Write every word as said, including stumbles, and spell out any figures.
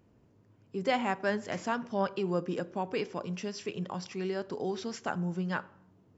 If that happens at some point it will be appropriate for interest rate in Australia to also start moving up